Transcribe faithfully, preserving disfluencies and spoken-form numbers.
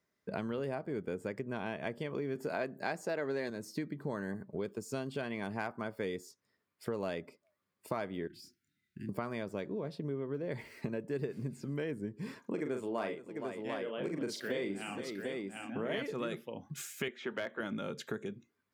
I'm really happy with this. I could not. I, I can't believe it's. I, I sat over there in that stupid corner with the sun shining on half my face for like five years, and finally I was like, "Oh, I should move over there," and I did it. And it's amazing. Look at this light. Look at this light. Look at this face. Face. Face. Right? You have to like fix your background though. It's crooked.